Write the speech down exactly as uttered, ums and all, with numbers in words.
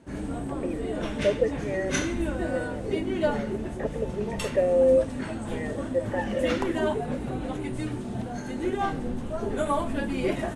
spoke with him uh, a couple of weeks ago, and the discussion